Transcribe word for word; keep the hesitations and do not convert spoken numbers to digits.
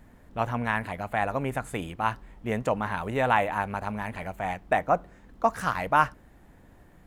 เราทำงานขายกาแฟเราก็มีศักดิ์ศรีป่ะเรียนจบมหาวิทยาลัยอ่ะมาทำงานขายกาแฟแต่ก็ก็ขายป่ะ